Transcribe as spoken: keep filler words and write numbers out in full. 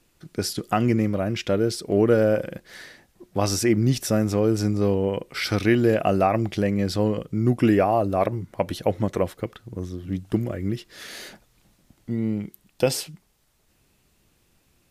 dass du angenehm reinstartest, oder was es eben nicht sein soll, sind so schrille Alarmklänge, so Nuklearalarm, habe ich auch mal drauf gehabt, also wie dumm eigentlich. Das